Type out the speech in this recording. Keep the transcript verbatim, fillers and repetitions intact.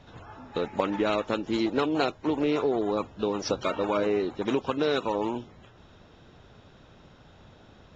เปิดบอลยาวทันทีน้ำหนักลูกนี้โอ้ครับโดนสกัดเอาไว้จะเป็นลูกคอร์เนอร์ของ